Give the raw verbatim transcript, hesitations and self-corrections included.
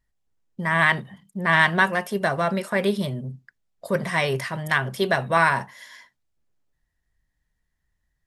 นานนานมากแล้วที่แบบว่าไม่ค่อยได้เห็นคนไทยทำหนังที่แบบว่า